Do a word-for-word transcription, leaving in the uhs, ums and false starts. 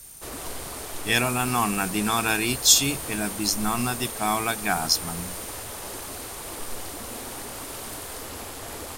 Era la nonna di Nora Ricci e la bisnonna di Paola Gassman.